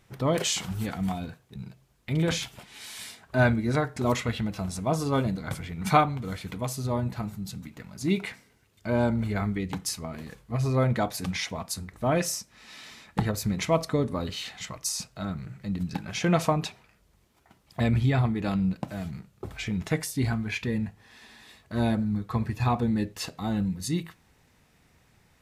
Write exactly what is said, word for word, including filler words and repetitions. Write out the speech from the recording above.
Deutsch und hier einmal in Englisch. Ähm, wie gesagt, Lautsprecher mit tanzenden Wassersäulen in drei verschiedenen Farben, beleuchtete Wassersäulen, tanzen zum Beat der Musik. Ähm, hier haben wir die zwei Wassersäulen, gab es in Schwarz und Weiß. Ich habe es mir in Schwarz geholt, weil ich Schwarz ähm, in dem Sinne schöner fand. Ähm, hier haben wir dann ähm, verschiedene Texte, die haben wir stehen. Ähm, kompatibel mit allen Musik.